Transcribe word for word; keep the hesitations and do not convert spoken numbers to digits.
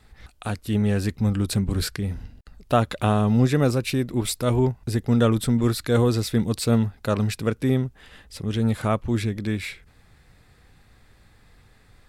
a tím je Zikmund Lucemburský. Tak a můžeme začít u vztahu Zikmunda Lucemburského se svým otcem Karlem čtvrtým. Samozřejmě chápu, že když